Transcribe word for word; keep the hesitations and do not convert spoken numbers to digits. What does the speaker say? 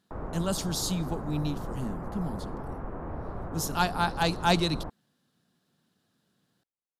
and let's receive what we need for him. Come on, somebody. Listen, I, I, I get it.